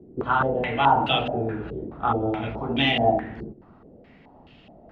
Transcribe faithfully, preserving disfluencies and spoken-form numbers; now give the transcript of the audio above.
สุดท้ายในบ้านก็คือคุณแม่